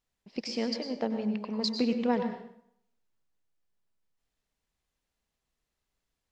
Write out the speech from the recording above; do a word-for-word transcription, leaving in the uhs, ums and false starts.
ficción, sino también como espiritual.